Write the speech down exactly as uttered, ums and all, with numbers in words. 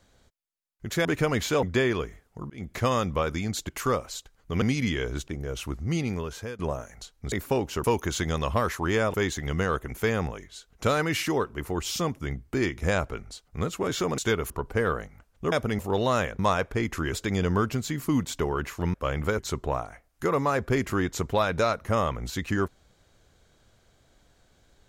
It's becoming self daily. We're being conned by the instant trust. The media is hitting us with meaningless headlines, and say folks are focusing on the harsh reality facing American families. Time is short before something big happens, and that's why some, instead of preparing, they're happening for Reliant, My Patriot, in emergency food storage from by Vet Supply. Go to my patriot supply dot com and secure